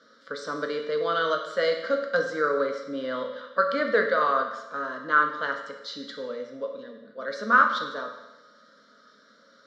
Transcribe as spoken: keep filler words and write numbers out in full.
For somebody, if they want to, let's say, cook a zero-waste meal or give their dogs uh, non-plastic chew toys, what, you know, what are some options out there?